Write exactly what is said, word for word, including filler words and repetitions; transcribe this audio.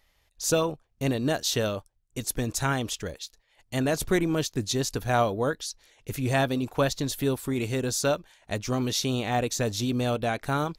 So in a nutshell, it's been time stretched. And that's pretty much the gist of how it works. If you have any questions, feel free to hit us up at drum machine addicts at gmail dot com.